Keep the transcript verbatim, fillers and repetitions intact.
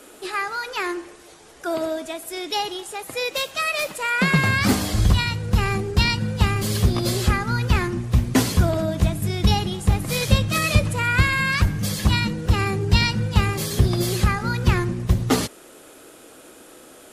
ハオニャンゴージャスデリシャスデカルチャー。